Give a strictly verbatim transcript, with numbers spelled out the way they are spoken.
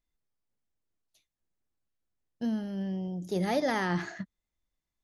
Ừm, chị thấy là